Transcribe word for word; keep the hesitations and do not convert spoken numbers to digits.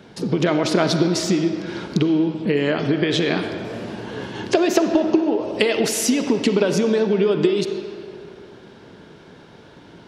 Você podia mostrar de domicílio do, é, do I B G E. Então, esse é um pouco é, o ciclo que o Brasil mergulhou desde